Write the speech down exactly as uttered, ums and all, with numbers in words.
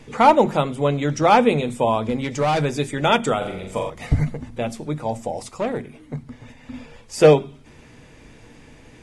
The problem comes when you're driving in fog and you drive as if you're not driving in fog. That's what we call false clarity. So